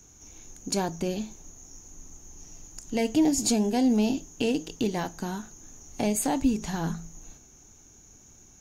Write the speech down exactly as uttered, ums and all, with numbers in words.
जाते। लेकिन उस जंगल में एक इलाका ऐसा भी था